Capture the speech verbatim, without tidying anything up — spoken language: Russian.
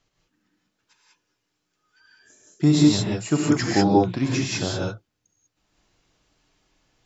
песня все пучком три часа